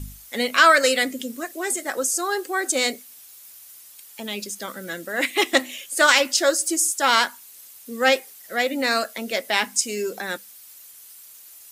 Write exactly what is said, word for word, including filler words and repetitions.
And an hour later, I'm thinking, what was it that was so important? And I just don't remember. So I chose to stop, write, write a note, and get back to um,